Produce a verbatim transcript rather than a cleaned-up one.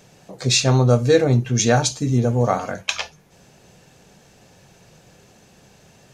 Che siamo davvero entusiasti di lavorare.